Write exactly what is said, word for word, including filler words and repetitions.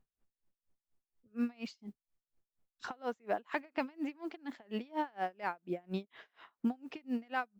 ماشي. خلاص يبقى الحاجة كمان دي ممكن نخلّيها لعب، يعني ممكن نلعب